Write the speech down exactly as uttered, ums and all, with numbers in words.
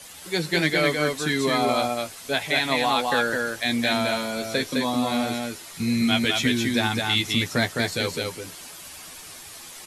We're just going to go over to uh, the Hannah Locker and, and uh, say some uh, mm, I bet you damn piece and crack this open.